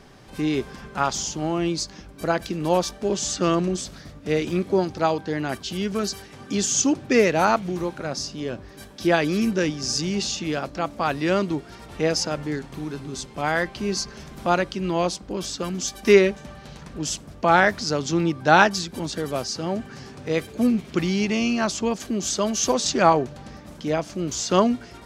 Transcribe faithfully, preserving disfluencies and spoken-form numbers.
ter ações para que nós possamos é, encontrar alternativas e superar a burocracia que ainda existe atrapalhando essa abertura dos parques, para que nós possamos ter os parques, as unidades de conservação, é, cumprirem a sua função social, que é a função